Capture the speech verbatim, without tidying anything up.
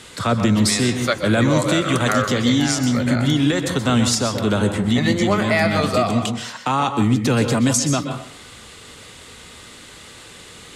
Trappe dénonçait la montée du radicalisme. Il publie Lettre d'un hussard de la République. Il dit lui-même, donc à huit heures quinze. Merci Marc.